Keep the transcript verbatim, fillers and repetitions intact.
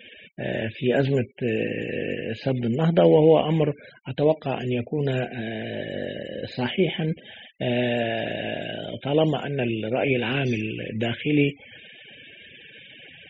في أزمة سد النهضة، وهو أمر أتوقع أن يكون صحيحا طالما أن الرأي العام الداخلي